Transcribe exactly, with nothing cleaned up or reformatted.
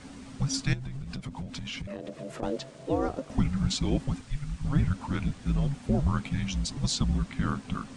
withstanding the difficulty she had to confront, Laura acquitted herself with even greater credit than on former occasions of a similar character.